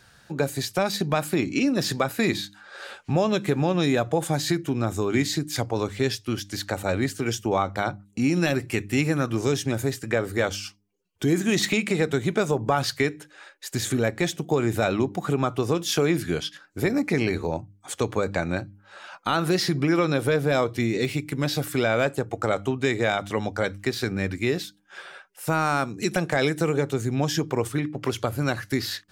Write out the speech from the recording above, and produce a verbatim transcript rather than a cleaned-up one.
τον καθιστά συμπαθή. Είναι συμπαθής. Μόνο και μόνο η απόφαση του να δωρήσει τις αποδοχές του στις καθαρίστρες του ΆΚΑ είναι αρκετή για να του δώσει μια θέση στην καρδιά σου. Το ίδιο ισχύει και για το γήπεδο μπάσκετ στις φυλακές του Κορυδαλού που χρηματοδότησε ο ίδιος. Δεν είναι και λίγο αυτό που έκανε. Αν δεν συμπλήρωνε βέβαια ότι έχει εκεί μέσα φιλαράκια που κρατούνται για τρομοκρατικές ενέργειες, θα ήταν καλύτερο για το δημόσιο προφίλ που προσπαθεί να χτίσει.